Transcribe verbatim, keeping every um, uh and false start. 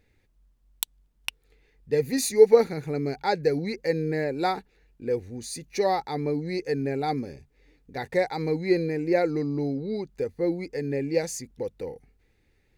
Ɖevi siwo ƒe xexlẽme ade wuiene la le ŋu si tsɔa ame wuiene la me, gake ame wuienelia lolo wu teƒe wuienelia si kpɔtɔ.